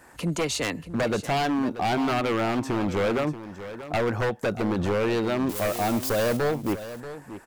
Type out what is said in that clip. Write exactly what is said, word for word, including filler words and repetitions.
condition. By the time I'm not around to enjoy them, I would hope that the majority of them are unplayable